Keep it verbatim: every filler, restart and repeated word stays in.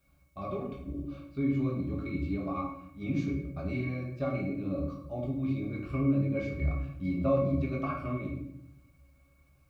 啊，都是土，所以说你就可以直接挖引水，把那些家里那个凹凸不平的坑的那个水啊，引到你这个大坑里。